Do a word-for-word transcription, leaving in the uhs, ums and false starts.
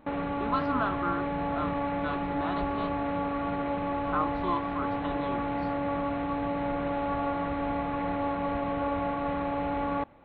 He was a member of the Connecticut Council for ten years.